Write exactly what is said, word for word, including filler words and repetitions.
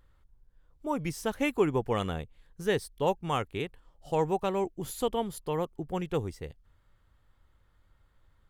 মই বিশ্বাসেই কৰিব পৰা নাই যে ষ্টক মাৰ্কেট সৰ্বকালৰ উচ্চতম স্তৰত উপনীত হৈছে!